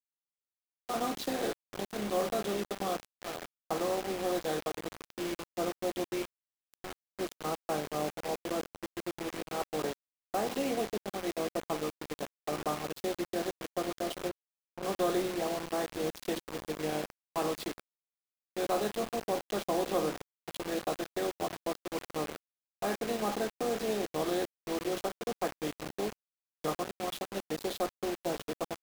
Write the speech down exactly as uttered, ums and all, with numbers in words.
কারণ হচ্ছে নতুন দলটা যদি তোমার ভালোভাবে যায় বা ভালো করে যদি না পায় বা অপরাধ না পড়ে তাইলেই হয়তো তোমার এই দলটা ভালো দিকে যায়। কারণ বাংলাদেশের ইতিহাসে ফুটবলটা আসলে কোনো দলই এমন নয় যে শেষ করতে গিয়ে ভালো ছিল। তাদের জন্য পথটা সহজ হবে না, আসলে তাদেরকেও অনেক কষ্ট করতে হবে। তাই তিনি মাথায় রাখতে হবে যে দলের দলীয় স্বার্থ তো থাকবেই, কিন্তু যখনই তোমার সামনে দেশের স্বার্থ উঠে আসবে তখন